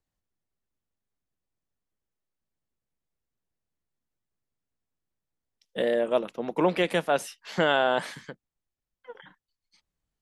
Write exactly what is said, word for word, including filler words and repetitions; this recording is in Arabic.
آه غلط، هم كلهم كده كده في اسيا.